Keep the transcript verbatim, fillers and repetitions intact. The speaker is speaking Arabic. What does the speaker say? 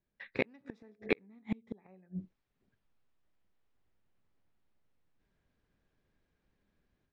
كأنك فشلت، كأنها نهاية العالم.